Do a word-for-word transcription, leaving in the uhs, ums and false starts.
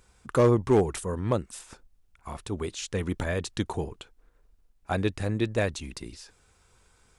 go abroad for a month, after which they repaired to court, and attended their duties.